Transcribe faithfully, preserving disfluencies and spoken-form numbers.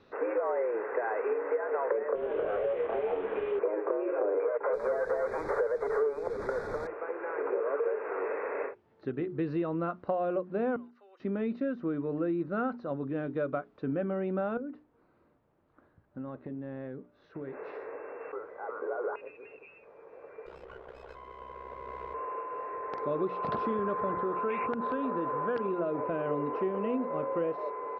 It's a bit busy on that pile up there, forty metres. We will leave that. I will now go back to memory mode, and I can now switch if I wish to tune up onto a frequency. There's very low power on the tuning. I press